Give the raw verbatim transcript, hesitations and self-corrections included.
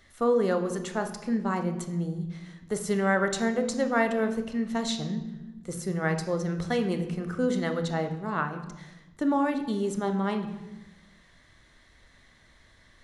Folio was a trust confided to me. The sooner I returned it to the writer of the confession, the sooner I told him plainly the conclusion at which I had arrived, the more at ease my mind